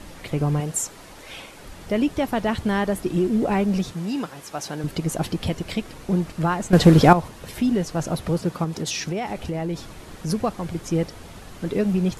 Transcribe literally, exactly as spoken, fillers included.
Gregor Mainz. Da liegt der Verdacht nahe, dass die E U eigentlich niemals was Vernünftiges auf die Kette kriegt. Und war es natürlich auch. Vieles, was aus Brüssel kommt, ist schwer erklärlich, super kompliziert und irgendwie nicht